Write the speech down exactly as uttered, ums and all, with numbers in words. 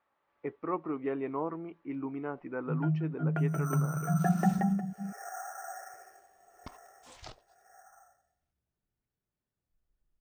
E proprio viali enormi illuminati dalla luce della pietra lunare.